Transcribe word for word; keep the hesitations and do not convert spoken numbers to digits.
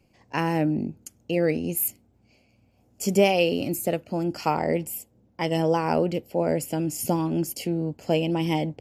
um, Aries, today, instead of pulling cards, I allowed for some songs to play in my head,